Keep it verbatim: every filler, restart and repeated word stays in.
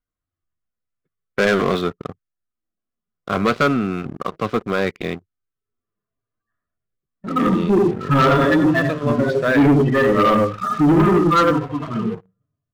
فاهم قصدك اه. عامة اتفق معاك يعني. يعني عامة هو المستعان.